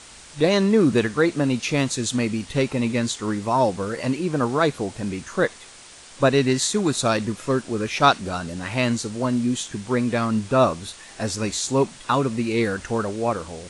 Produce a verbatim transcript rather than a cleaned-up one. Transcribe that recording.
Dan knew that a great many chances may be taken against a revolver, and even a rifle can be tricked, but it is suicide to flirt with a shotgun in the hands of one used to bring down doves as they sloped out of the air toward a waterhole.